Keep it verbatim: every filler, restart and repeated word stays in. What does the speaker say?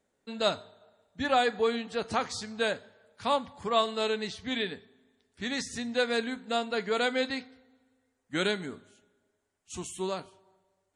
Bir ay boyunca Taksim'de kamp kuranların hiçbirini Filistin'de ve Lübnan'da göremedik, göremiyoruz. Sustular.